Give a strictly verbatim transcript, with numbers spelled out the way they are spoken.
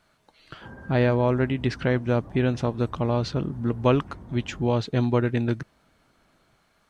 I have already described the appearance of the colossal bulk which was embedded in the ground.